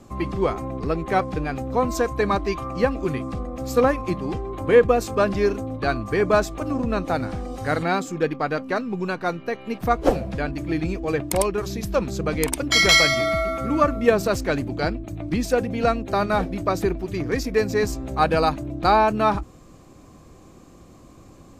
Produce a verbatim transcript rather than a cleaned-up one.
Pikua lengkap dengan konsep tematik yang unik. Selain itu, bebas banjir dan bebas penurunan tanah karena sudah dipadatkan menggunakan teknik vakum dan dikelilingi oleh polder system sebagai pencegah banjir. Luar biasa sekali bukan? Bisa dibilang tanah di Pasir Putih Residences adalah tanah